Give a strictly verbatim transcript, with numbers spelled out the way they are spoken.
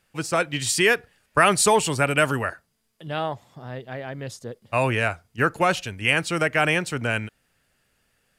of a sudden, did you see it? Brown Socials had it everywhere. No, I, I, I missed it. Oh, yeah. Your question. The answer that got answered then.